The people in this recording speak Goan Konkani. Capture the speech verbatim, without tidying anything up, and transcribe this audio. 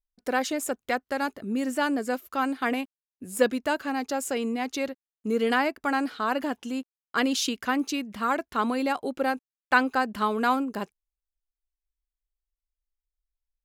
सतराशें सत्त्यात्तरांत मिर्झा नजफ खान हाणें जबिता खानाच्या सैन्याचेर निर्णायकपणान हार घातली आनी शीखांची धाड थांबयल्या उपरांत तांकां धांवडावन घातले.